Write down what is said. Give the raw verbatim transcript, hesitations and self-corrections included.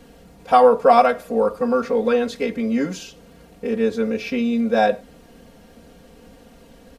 power product for commercial landscaping use. It is a machine that